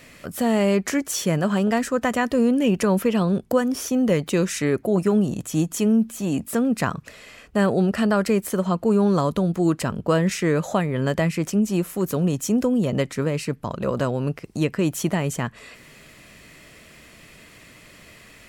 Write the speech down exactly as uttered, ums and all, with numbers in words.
在之前的话，应该说大家对于内政非常关心的就是雇佣以及经济增长。那我们看到这次的话，雇佣劳动部长官是换人了，但是经济副总理金东延的职位是保留的，我们也可以期待一下